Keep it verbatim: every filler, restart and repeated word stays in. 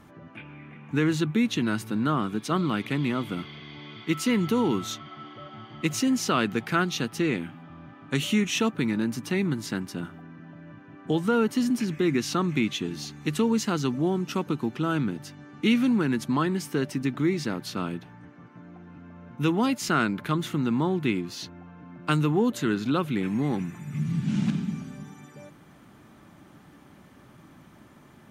There is a beach in Astana that's unlike any other. It's indoors. It's inside the Khan Shatir, a huge shopping and entertainment center. Although it isn't as big as some beaches, it always has a warm tropical climate, even when it's minus thirty degrees outside. The white sand comes from the Maldives, and the water is lovely and warm.